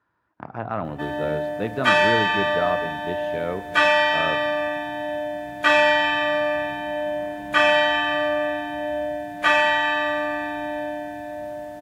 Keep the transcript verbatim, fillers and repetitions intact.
I, I don't want to lose those. They've done a really good job in this show of